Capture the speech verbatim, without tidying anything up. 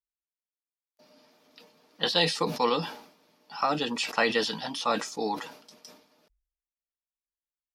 As a footballer, Hardinge played as an inside forward.